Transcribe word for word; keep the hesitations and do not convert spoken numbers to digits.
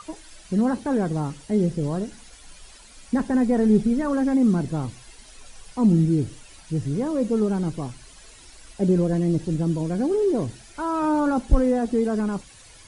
Oh, que no las tarda. Hay deseo, ¿vale? No estan aquí a relucideu, les anem marcar. Oh, mon Dieu. Relucideu i tot l'horana fa. E de l'horana ne ens en veure. Que volem jo? Ah, la polidea que les anava.